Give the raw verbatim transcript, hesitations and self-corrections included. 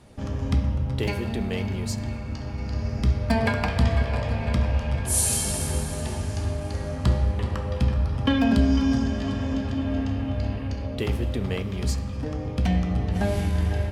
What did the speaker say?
David Dumaine Music. David Dumaine Music.